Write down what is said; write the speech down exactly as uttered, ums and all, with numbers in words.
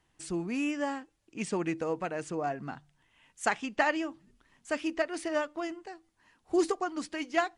su vida y sobre todo para su alma. Sagitario, Sagitario se da cuenta, justo cuando usted ya